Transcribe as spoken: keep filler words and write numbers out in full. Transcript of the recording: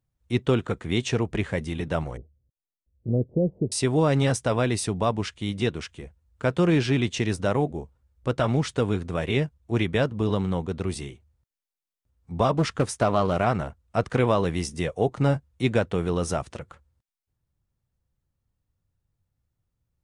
и только к вечеру приходили домой. Но чаще всего они оставались у бабушки и дедушки, которые жили через дорогу, потому что в их дворе у ребят было много друзей. Бабушка вставала рано, открывала везде окна и готовила завтрак.